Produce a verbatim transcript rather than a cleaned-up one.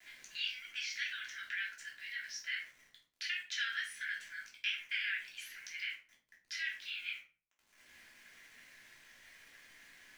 Yeğeni dijital ortama bıraktığı günümüzde Türk çağdaş sanatının en değerli isimleri Türkiye'nin